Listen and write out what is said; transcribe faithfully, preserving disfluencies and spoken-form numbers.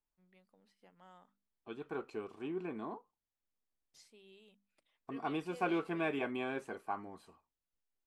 bien cómo se llamaba. Oye, pero qué horrible, ¿no? Sí, A, pero a mí mira eso es que algo que me después, daría miedo de ser famoso.